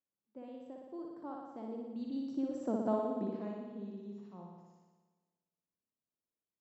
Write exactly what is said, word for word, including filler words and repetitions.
There is a food court selling B B Q Sotong behind Haley's house.